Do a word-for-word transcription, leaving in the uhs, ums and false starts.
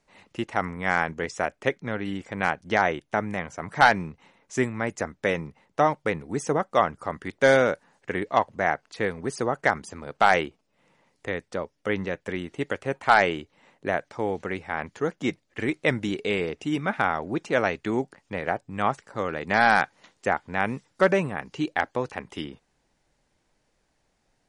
ที่ทำงานบริษัทเทคโนโลยีขนาดใหญ่ตำแหน่งสำคัญซึ่งไม่จำเป็นต้องเป็นวิศวกรคอมพิวเตอร์หรือออกแบบเชิงวิศวกรรมเสมอไปเธอจบปริญญาตรีที่ประเทศไทยและโทบริหารธุรกิจหรือ เอ็ม บี เอ ที่มหาวิทยาลัยดูคในรัฐนอร์ทแคโรไลนาจากนั้นก็ได้งานที่ Apple ทันที